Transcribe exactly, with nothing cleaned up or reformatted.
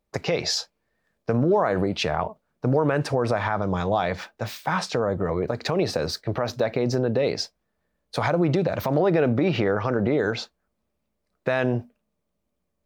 the case. The more I reach out, the more mentors I have in my life, the faster I grow. Like Tony says, compress decades into days. So how do we do that? If I'm only going to be here one hundred years, then